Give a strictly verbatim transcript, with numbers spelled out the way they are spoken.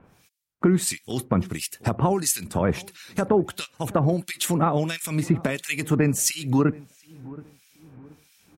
Grüß Sie, Ostbahn spricht. Herr Paul ist enttäuscht. Herr Doktor, auf der Homepage von A-Online vermisse ich Beiträge zu den Seegurken.